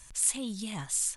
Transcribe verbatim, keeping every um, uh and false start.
Say yes.